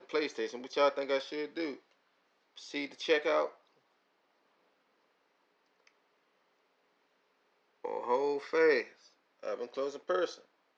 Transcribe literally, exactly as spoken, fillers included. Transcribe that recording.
PlayStation. What y'all think I should do? Proceed to checkout? Or hold fast? I've been closing person.